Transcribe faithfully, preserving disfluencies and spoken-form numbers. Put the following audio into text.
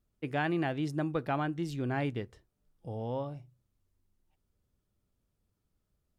Και κάνει να δεις να που έκαναν της United. Όχι.